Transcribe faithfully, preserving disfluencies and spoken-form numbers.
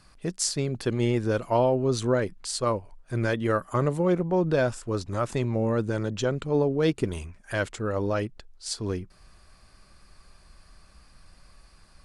It seemed to me that all was right so, and that your unavoidable death was nothing more than a gentle awakening after a light sleep.